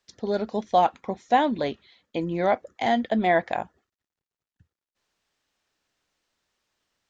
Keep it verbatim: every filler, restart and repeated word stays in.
political thought profoundly in Europe and America.